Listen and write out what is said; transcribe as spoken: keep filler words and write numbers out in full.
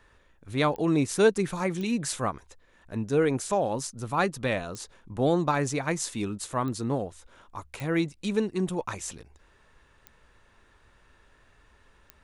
We are only thirty-five leagues from it, and during thaws the white bears, borne by the ice fields from the north, are carried even into Iceland.